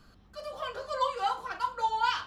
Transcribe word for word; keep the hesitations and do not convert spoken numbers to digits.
ก็ทุกคนเขาก็รู้อยู่ว่าขวัญต้องดูอะ